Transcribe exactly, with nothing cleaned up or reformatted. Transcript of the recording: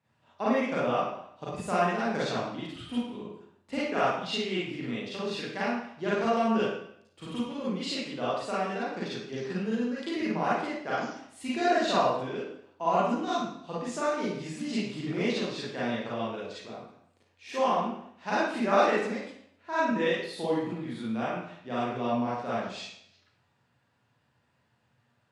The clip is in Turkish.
Amerika'da hapishaneden kaçan bir tutuklu tekrar içeriye girmeye çalışırken yakalandı. Tutuklunun bir şekilde hapishaneden kaçıp yakınlarındaki bir marketten sigara çaldığı, ardından hapishaneye gizlice girmeye çalışırken yakalandığı açıklandı. Şu an hem firar etmek hem de soygun yüzünden yargılanmaktaymış.